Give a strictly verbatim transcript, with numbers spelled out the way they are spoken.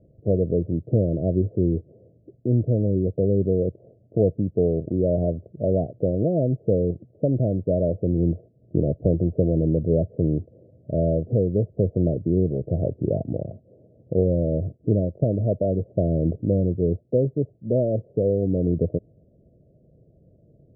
supportive as we can. Obviously, internally with the label, it's four people. We all have a lot going on, so sometimes that also means, you know, pointing someone in the direction of, hey, this person might be able to help you out more. Or, you know, trying to help artists find managers. There's just, there are so many different